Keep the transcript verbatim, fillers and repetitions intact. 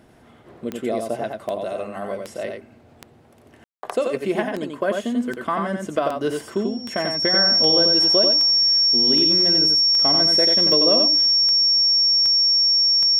which we also have called out on our website. So if you have any questions or comments about this cool, transparent OLED display, leave them in the comment section below.